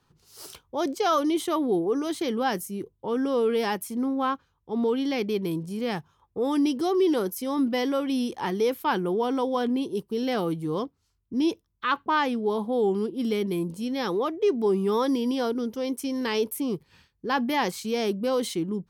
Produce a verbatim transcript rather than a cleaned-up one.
Ó jẹ́ oníṣòwò, olóṣèlú àti olóore àtinúwá ọmọ orílẹ̀-èdè Nàìjíríà. Òun ni gómìnà tí ó ń bẹ lórí àlééfà lọ́wọ́lọ́wọ́ ní ìpínlẹ̀ Ọ̀yọ́, ní apá ìwọ̀-oòrùn ilẹ̀ Nàìjíríà. Wọ́n dìbò yàn án ní ọdún twenty nineteen lábẹ́ àsíá ẹgbẹ́ òṣèlú